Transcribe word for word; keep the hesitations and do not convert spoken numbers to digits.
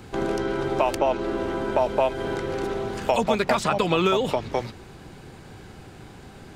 Pam, pam, pam, pam. Open de kassa, domme lul. Pam, pam, pam.